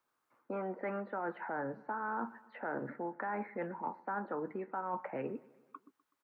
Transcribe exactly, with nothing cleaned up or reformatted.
現正在長沙長富街勸學生早啲返屋企